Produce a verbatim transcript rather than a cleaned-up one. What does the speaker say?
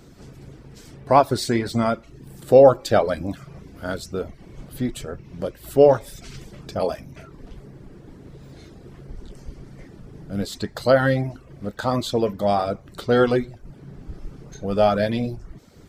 Prophecy is not foretelling as the future, but forthtelling. And it's declaring the counsel of God clearly, without any